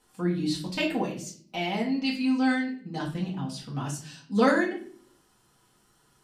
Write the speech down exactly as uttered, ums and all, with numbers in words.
for useful takeaways. And if you learn nothing else from us, learn